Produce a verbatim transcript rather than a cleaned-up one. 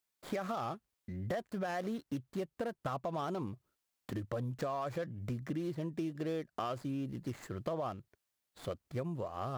ह्यः death valley इत्यत्र तापमानं त्रिपञ्चाशत् डिग्री सेण्टिग्रेड् आसीदिति श्रुतवान्, सत्यं वा?